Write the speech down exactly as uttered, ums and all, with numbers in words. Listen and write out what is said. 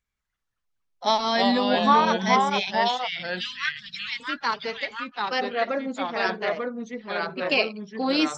अ, और लोहा लोहा ऐसे ऐसे लोहा ऐसी ताकत है, ऐसी पर ताकत है, रबड़ मुझे पर हराता है। रबड़ मुझे ठीक हराता है। है, कोई